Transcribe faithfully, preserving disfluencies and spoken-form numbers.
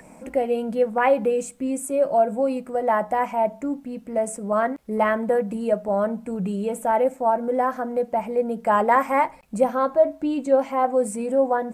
करेंगे y dash p से और वो इक्वल आता है to P plus one lambda D upon two D. ये सारे फॉर्मूला हमने पहले निकाला है, जहाँ पर p जो है वो जीरो वन